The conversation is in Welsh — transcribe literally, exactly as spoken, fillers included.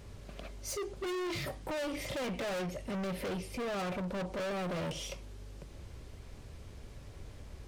Sut mae eich gweithredoedd yn effeithio ar bobl eraill?